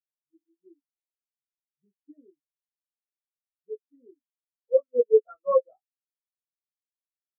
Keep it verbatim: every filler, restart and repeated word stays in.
with the king. The king, the king, only with another.